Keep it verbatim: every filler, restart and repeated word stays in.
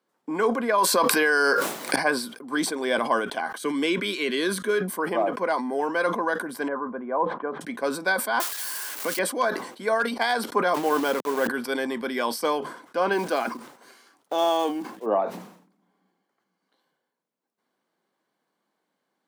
nobody else up there has recently had a heart attack. So maybe it is good for him right. to put out more medical records than everybody else just because of that fact. But guess what? He already has put out more medical records than anybody else. So done and done. Um, right.